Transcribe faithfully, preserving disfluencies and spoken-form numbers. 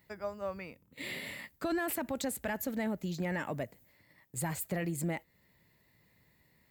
Kondomy. Konal sa počas pracovného týždňa na obed. Zastreli sme